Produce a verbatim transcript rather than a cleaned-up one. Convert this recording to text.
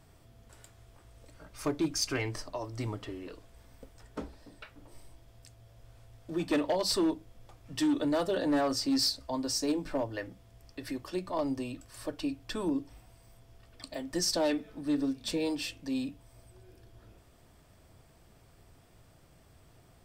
fatigue strength of the material. We can also do another analysis on the same problem. If you click on the fatigue tool, at this time we will change the